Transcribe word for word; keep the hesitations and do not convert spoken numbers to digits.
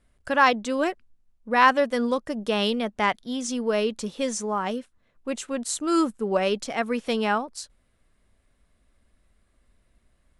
Could I do it, rather than look again at that easy way to his life, which would smooth the way to everything else?